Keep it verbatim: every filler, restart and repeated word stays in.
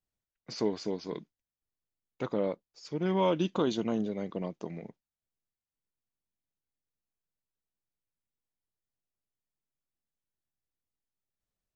そうそうそう。だから、それは理解じゃないんじゃないかなと思う。